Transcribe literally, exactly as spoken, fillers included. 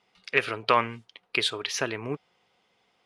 El frontón, que sobresale mucho,